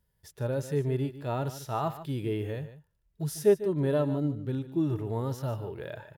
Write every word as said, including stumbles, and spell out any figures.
इस तरह से मेरी कार साफ़ की गई है, उससे तो मेरा मन बिलकुल रुआँसा हो गया है।